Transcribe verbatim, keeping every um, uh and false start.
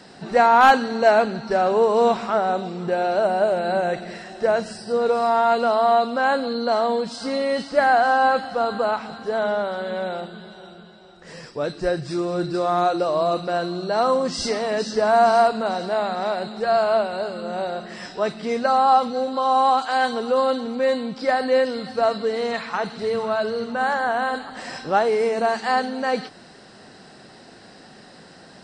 تعلمته حمدك تستر على من لو شئت فضحته وتجود على من لو شئت منعته وكلاهما أهل منك للفضيحة والمنع غير أنك